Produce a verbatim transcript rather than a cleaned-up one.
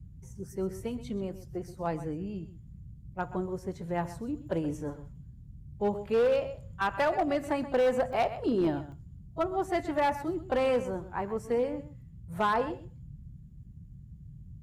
os seus sentimentos pessoais aí para quando você tiver a sua empresa. Porque até o momento essa empresa é minha. Quando você tiver a sua empresa, aí você vai